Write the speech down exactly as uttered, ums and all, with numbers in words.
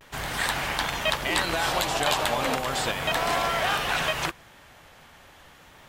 And that one's just one more save.